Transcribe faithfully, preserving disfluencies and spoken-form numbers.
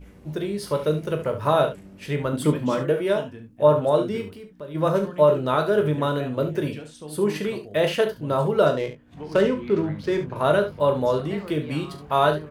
मंत्री स्वतंत्र प्रभार श्री मनसुख मांडविया और मालदीव की परिवहन और नागर विमानन मंत्री सुश्री ऐशथ नाहुला ने संयुक्त रूप से भारत और मालदीव के बीच आज